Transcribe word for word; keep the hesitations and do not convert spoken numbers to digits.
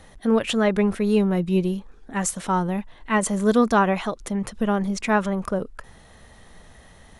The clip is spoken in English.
"And what shall I bring for you, my beauty?" asked the father, as his little daughter helped him to put on his traveling cloak.